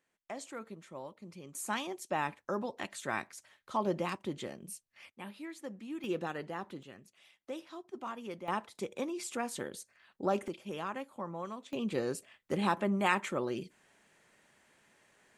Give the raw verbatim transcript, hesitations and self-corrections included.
Estrocontrol contains science-backed herbal extracts called adaptogens. Now, here's the beauty about adaptogens. They help the body adapt to any stressors, like the chaotic hormonal changes that happen naturally